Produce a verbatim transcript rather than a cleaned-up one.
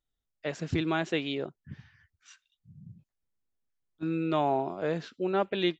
Ese filma de seguido. No, es una película.